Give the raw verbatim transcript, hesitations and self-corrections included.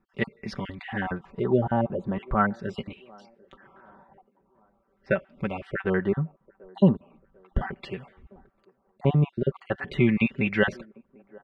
it is going to have, it will have as many parts as it needs. So, without further ado, Amy, part two. Amy looked at the two neatly dressed